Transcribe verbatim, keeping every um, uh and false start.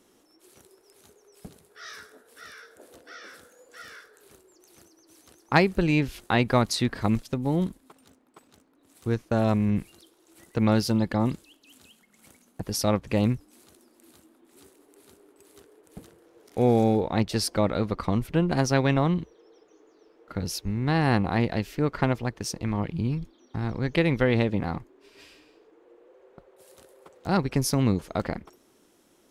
I believe I got too comfortable with um, the Mosin Nagant at the start of the game. Or I just got overconfident as I went on. Because, man, I, I feel kind of like this M R E. Uh, we're getting very heavy now. Oh, we can still move. Okay.